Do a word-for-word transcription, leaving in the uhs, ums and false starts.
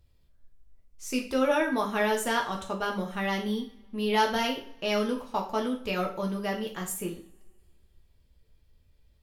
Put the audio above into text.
চিতোড়ৰ মহাৰাজা অথবা মহাৰাণী মীৰাবাই এওঁলোক সকলো তেওঁৰ অনুগামী আছিল।